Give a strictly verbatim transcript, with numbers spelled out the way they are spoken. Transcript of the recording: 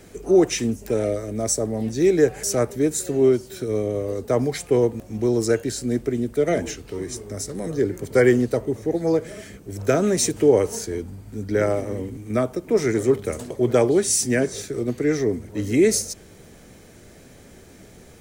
очень-то на самом деле соответствует э, тому, что было записано и принято раньше. То есть на самом деле повторение такой формулы в данной ситуации для НАТО тоже результат. Удалось снять напряженность. Есть